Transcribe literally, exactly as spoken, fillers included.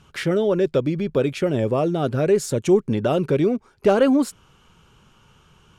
ક્ષણો અને તબીબી પરીક્ષણ અહેવાલના આધારે સચોટ નિદાન કર્યું ત્યારે હું